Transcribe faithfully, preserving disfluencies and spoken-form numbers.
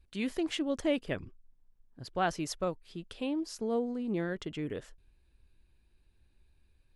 Do you think she will take him?" As Blassie spoke, he came slowly nearer to Judith.